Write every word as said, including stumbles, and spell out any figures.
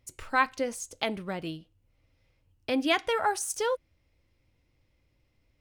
practiced and ready. And yet there are still